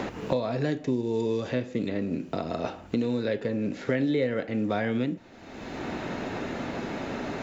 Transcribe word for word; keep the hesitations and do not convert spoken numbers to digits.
Oh, I like to have in an uh, you know like an friendlier environment.